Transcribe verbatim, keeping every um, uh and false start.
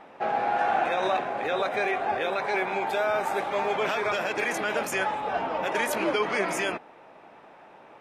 يلا يلا كريم يلا كريم ممتاز لك مباشره. هذا الريتم هذا مزيان، هذا الريتم نبداو به مزيان.